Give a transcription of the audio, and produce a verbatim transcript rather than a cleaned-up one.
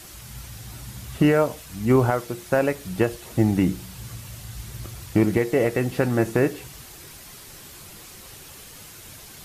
Here you have to select just Hindi. You will get a attention message.